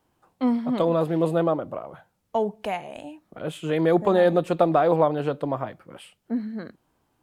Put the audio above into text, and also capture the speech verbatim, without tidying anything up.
Mm-hmm. A to u nás my moc nemáme práve. OK. Vieš, že im je úplne jedno, čo tam dajú, hlavne, že to má hype, vieš. Mm-hmm.